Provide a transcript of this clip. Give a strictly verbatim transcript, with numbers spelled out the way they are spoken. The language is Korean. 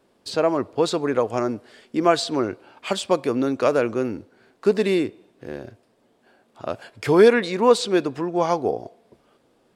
사람을 벗어버리라고 하는 이 말씀을 할 수밖에 없는 까닭은 그들이 예, 교회를 이루었음에도 불구하고